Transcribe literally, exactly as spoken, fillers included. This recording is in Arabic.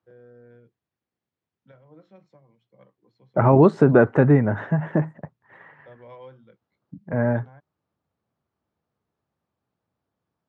آآ لأ، هو ده سؤال صعب مش تعرفه، بس هو سؤال أهو بُص بقى ابتدينا. طَب هاقول لك، آه. أنا ع